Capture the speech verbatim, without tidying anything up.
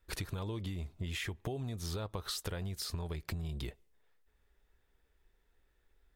к технологии еще помнит запах страниц новой книги.